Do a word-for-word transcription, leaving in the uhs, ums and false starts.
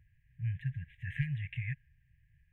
ちょっとちっちゃいさんじゅうきゅうよ。